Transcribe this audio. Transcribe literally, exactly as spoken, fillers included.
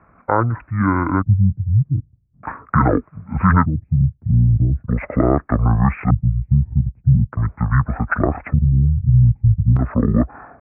eigentlich die Regeln genau, es ist nicht absolut äh, klar, da wir wissen, dass es sicher dazu mit den weiblichen Geschlechtshormonen in der Frau